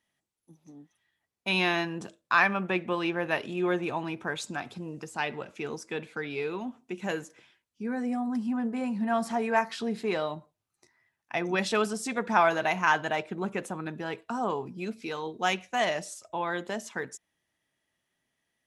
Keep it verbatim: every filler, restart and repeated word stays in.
Mhm. And I'm a big believer that you are the only person that can decide what feels good for you because you are the only human being who knows how you actually feel. I wish it was a superpower that I had that I could look at someone and be like, oh, you feel like this, or this hurts.